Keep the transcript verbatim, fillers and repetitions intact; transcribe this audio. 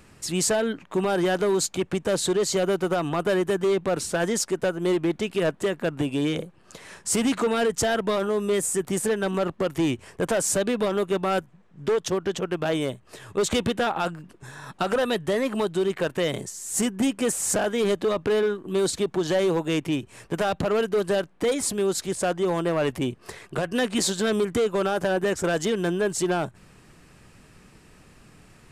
विशाल कुमार यादव, उसके पिता सुरेश यादव तथा माता रीता देवी पर साजिश के तहत मेरी बेटी की हत्या कर दी गई है। सीधी कुमारी चार बहनों में से तीसरे नंबर पर थी तथा सभी बहनों के बाद दो छोटे छोटे भाई हैं। उसके पिता अग, आगरा में दैनिक मजदूरी करते हैं। सिद्धि की शादी हेतु अप्रैल में उसकी पुजाई हो गई थी तथा फरवरी दो हज़ार तेईस में उसकी शादी होने वाली थी। घटना की सूचना मिलते ही गोनार थानाध्यक्ष राजीव नंदन सिन्हा